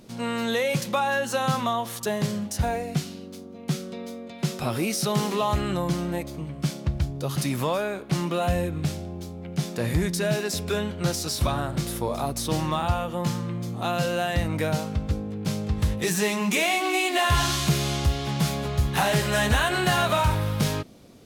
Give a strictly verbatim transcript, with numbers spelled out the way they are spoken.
legt Balsam auf den Teich. Paris und London nicken, doch die Wolken bleiben. Der Hüter des Bündnisses warnt vor atomaren Alleingang. Wir singen gegen die Nacht, halten einander wach.